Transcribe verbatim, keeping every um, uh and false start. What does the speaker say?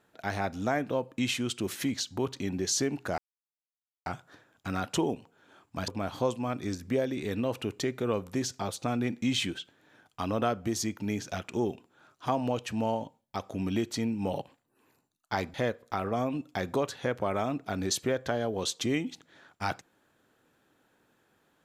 I had lined up issues to fix both in the same car and at home. My, my husband is barely enough to take care of these outstanding issues and other basic needs at home. How much more accumulating more? I help around, I got help around and a spare tire was changed. At